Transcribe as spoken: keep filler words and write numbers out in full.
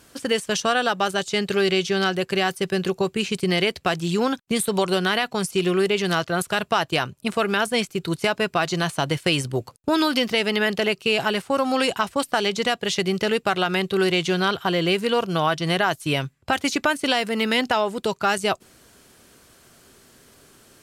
se desfășoară la baza Centrului Regional de Creație pentru Copii și Tineret Padiun, din subordonarea Consiliului Regional Transcarpatia, informează instituția pe pagina sa de Facebook. Unul dintre evenimentele cheie ale forumului a fost alegerea președintelui Parlamentului Regional al elevilor Noua Generație. Participanții la eveniment au avut ocazia